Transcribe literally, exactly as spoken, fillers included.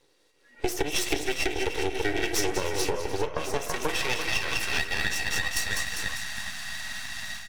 Исторические сведения провели в безопасности больше не отличаются.